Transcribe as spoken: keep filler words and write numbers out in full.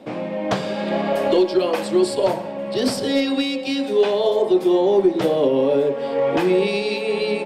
No drums, real soft. Just say we give you all the glory, Lord. We